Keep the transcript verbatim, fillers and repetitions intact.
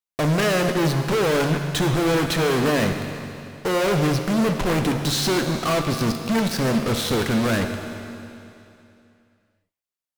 a man is born to hereditary rank, or his being appointed to certain offices gives him a certain rank.